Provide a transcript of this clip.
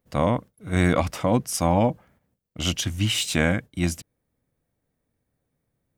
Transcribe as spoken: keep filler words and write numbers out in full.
to yy, o to, co rzeczywiście jest